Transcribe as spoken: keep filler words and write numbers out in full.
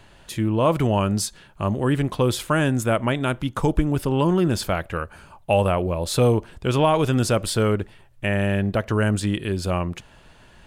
to loved ones um, or even close friends that might not be coping with the loneliness factor all that well. So there's a lot within this episode, and Doctor Ramsey is um,